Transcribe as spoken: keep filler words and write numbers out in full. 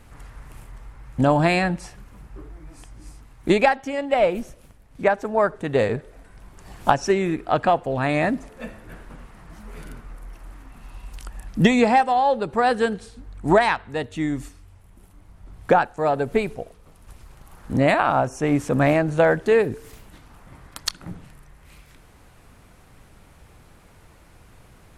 No hands? You got ten days. You got some work to do. I see a couple hands. Do you have all the presents wrapped that you've got for other people? Yeah, I see some hands there too.